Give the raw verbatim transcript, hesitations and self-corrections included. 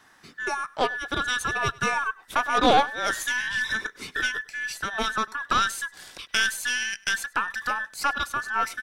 Esse, esse ponto, então, só para vocês